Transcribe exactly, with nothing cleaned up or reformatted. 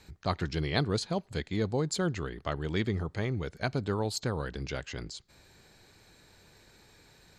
Doctor Ginny Andrus helped Vicki avoid surgery by relieving her pain with epidural steroid injections.